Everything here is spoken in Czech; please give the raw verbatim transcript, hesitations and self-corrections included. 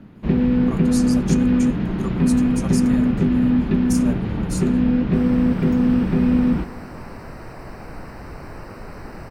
Proto se začne učit podrobnosti o carské rodině a své minulosti.